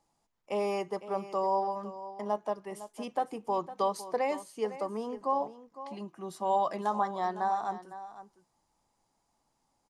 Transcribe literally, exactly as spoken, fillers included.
Eh, de pronto en la tardecita, tipo dos tres si es domingo, que incluso en la mañana antes.